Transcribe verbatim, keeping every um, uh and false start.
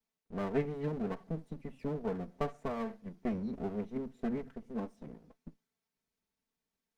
La révision de la Constitution voit le passage du pays au régime semi-présidentiel.